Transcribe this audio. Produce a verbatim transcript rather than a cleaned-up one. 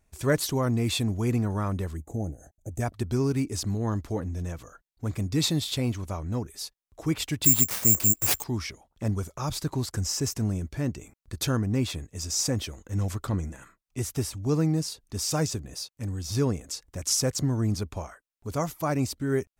Threats to our nation waiting around every corner. Adaptability is more important than ever. When conditions change without notice, quick strategic thinking is crucial. And with obstacles consistently impending, determination is essential in overcoming them. It's this willingness, decisiveness, and resilience that sets Marines apart. With our fighting spirit,